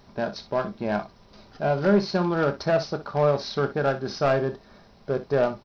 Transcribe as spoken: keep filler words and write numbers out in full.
that spark gap. Uh, very similar to a Tesla coil circuit, I've decided, but uh,